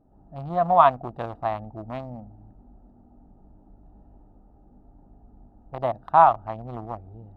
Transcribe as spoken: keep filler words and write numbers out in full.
ไอ้เหี้ยเมื่อวานกูเจอแฟนกูแม่งไปแดกข้าวใครไม่รู้ไอ้